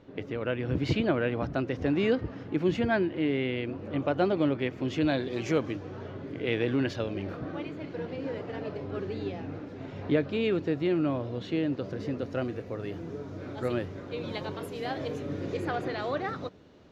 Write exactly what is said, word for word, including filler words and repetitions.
Este, horarios de oficina, horarios bastante extendidos y funcionan eh, empatando con lo que funciona el, el shopping eh, de lunes a domingo. ¿Cuál es el promedio de trámites por día? Y aquí usted tiene unos doscientos, trescientos trámites por día. Promedio. ¿Y la capacidad, es, esa va a ser ahora? O